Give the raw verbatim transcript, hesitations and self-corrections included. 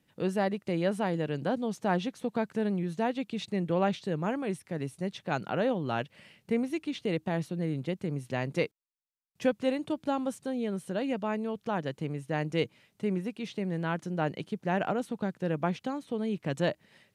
Özellikle yaz aylarında nostaljik sokakların yüzlerce kişinin dolaştığı Marmaris Kalesi'ne çıkan arayollar temizlik işleri personelince temizlendi. Çöplerin toplanmasının yanı sıra yabani otlar da temizlendi. Temizlik işleminin ardından ekipler ara sokakları baştan sona yıkadı.